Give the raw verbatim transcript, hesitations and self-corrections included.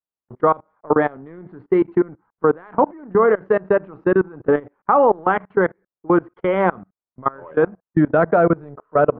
drop around noon, so stay tuned for that. Hope you enjoyed our Sen Central Citizen today. How electric was Cam, Martian? Dude, that guy was incredible.